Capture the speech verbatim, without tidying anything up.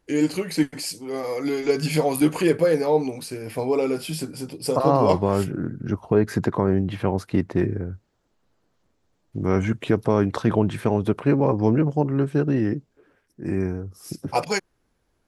Et le truc, c'est que euh, le- la différence de prix est pas énorme, donc c'est, enfin voilà, là-dessus, c'est c'est- c'est à toi de Ah, voir. bah, je, je croyais que c'était quand même une différence qui était. euh, bah, vu qu'il n'y a pas une très grande différence de prix, bah, vaut mieux prendre le ferry. Et, et, euh, Après,